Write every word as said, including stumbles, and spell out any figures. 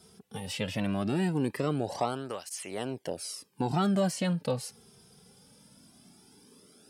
שיר שאני מאוד אוהב, הוא נקרא מוחנדו אסיינטוס. מוחנדו אסיינטוס.